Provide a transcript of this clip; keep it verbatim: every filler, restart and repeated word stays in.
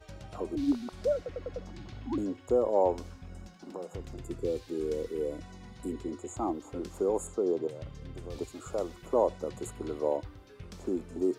Inte av bara för att man tycker att det är inte intressant. För, för oss så är det, det var liksom självklart att det skulle vara tydligt